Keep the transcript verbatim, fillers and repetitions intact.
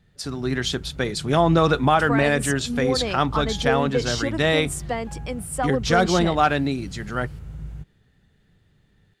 to the leadership space. We all know that modern Friends, managers face complex challenges every day. Spent in You're juggling a lot of needs. You're direct